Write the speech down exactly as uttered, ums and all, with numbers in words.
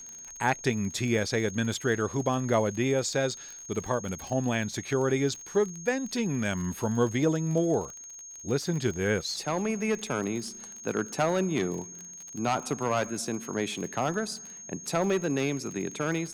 Acting T S A Administrator Juban Gawadia says the Department of Homeland Security is preventing them from revealing more. Listen to this. Tell me the attorneys that are telling you not to provide this information to Congress, and tell me the names of the attorneys